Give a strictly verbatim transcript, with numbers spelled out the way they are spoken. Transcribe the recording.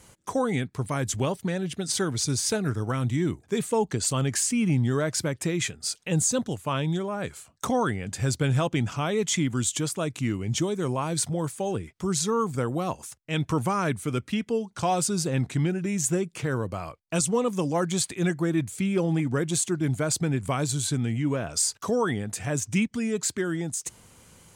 Corient provides wealth management services centered around you. They focus on exceeding your expectations and simplifying your life. Corient has been helping high achievers just like you enjoy their lives more fully, preserve their wealth, and provide for the people, causes, and communities they care about. As one of the largest integrated fee-only registered investment advisors in the U S, Corient has deeply experienced